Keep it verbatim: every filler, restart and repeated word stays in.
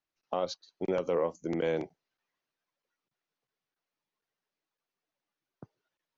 asked another of the men.